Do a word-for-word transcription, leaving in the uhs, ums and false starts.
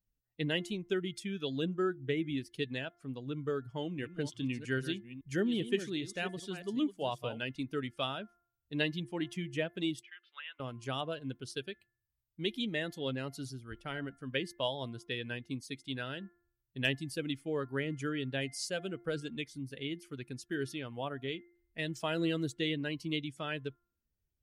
In nineteen thirty-two, the Lindbergh baby is kidnapped from the Lindbergh home near Princeton, New Jersey. Germany officially establishes the Luftwaffe in nineteen thirty-five. In nineteen forty-two, Japanese troops land on Java in the Pacific. Mickey Mantle announces his retirement from baseball on this day in nineteen sixty-nine. In nineteen seventy-four, a grand jury indicts seven of President Nixon's aides for the conspiracy on Watergate. And finally, on this day in nineteen eighty-five, the